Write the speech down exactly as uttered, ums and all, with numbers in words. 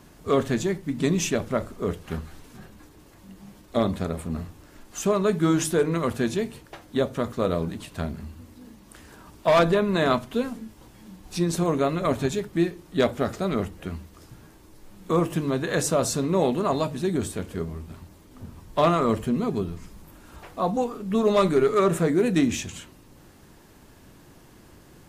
örtecek bir geniş yaprak örttü ön tarafını. Sonra da göğüslerini örtecek yapraklar aldı iki tane. Adem ne yaptı? Cinsel organını örtecek bir yapraktan örttü. Örtünmede esasın ne olduğunu Allah bize gösteriyor burada. Ana örtünme budur. Ha, bu duruma göre, örfe göre değişir.